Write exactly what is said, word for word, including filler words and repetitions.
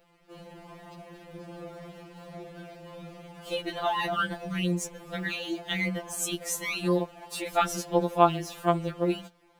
Keep an eye on the lanes three and six. They're your two fastest qualifiers from the grid.